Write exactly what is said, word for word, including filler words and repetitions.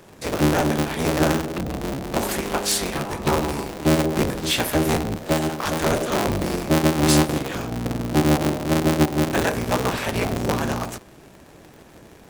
تمنى من حين أطفي رأسي عن قولي من شفث عثرت أمي بصدرها الذي ظل حليمه على عطر